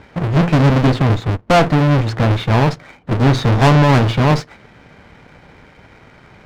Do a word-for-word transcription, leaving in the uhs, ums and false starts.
vu que les obligations ne sont pas tenues jusqu'à l'échéance, et bien ce rendement à échéance